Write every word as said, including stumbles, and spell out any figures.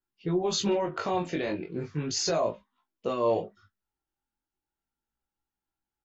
He was more confident in himself, though.